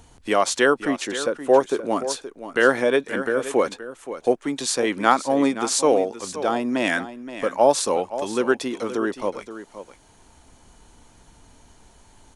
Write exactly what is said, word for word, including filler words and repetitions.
The austere preacher set forth at once, bareheaded and barefoot, hoping to save not only the soul of the dying man, but also the liberty of the Republic.